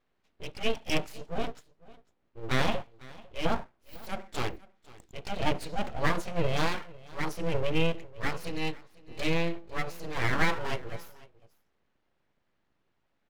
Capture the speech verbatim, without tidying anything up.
itu execute by your shortcut. Itu execute once in a year, once in a minute, once in a day, once in an hour, like this.